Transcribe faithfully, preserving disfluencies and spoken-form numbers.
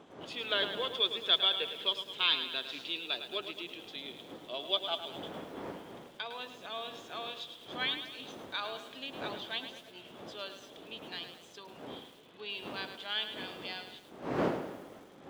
To like, what was it about the first time that you didn't like? What did he do to you? Or what happened? I was, I was, I was trying to, I was sleep, I was trying to sleep. It was midnight, so we, we have drank and we have